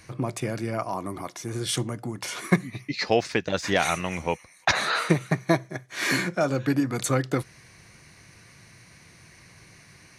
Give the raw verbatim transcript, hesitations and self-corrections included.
Materie Ahnung hat. Das ist schon mal gut. Ich hoffe, dass ich Ahnung habe. Ja, da bin ich überzeugt davon.